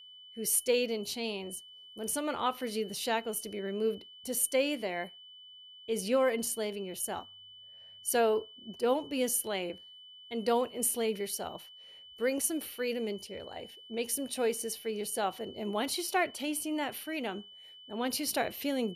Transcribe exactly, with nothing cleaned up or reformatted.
who stayed in chains, when someone offers you the shackles to be removed, to stay there is you're enslaving yourself. So don't be a slave and don't enslave yourself. Bring some freedom into your life. Make some choices for yourself. And, and once you start tasting that freedom, and once you start feeling